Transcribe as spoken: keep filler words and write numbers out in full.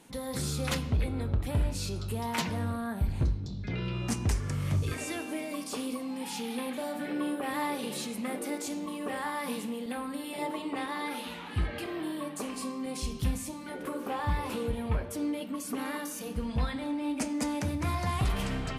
The shape in the pants she got on. Is it really cheating if she ain't loving me right? If she's not touching me right, leaves me lonely every night. Give me attention that she can't seem to provide. Put in work to make me smile, say good morning and good night. And I like